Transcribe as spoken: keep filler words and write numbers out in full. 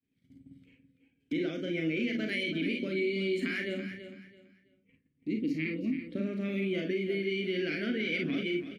Chị Lợi từ nhà nghỉ ra tới đây chị biết coi xa chưa? Biết là xa quá. Thôi thôi thôi giờ đi đi đi, đi lại đó đi, em hỏi gì?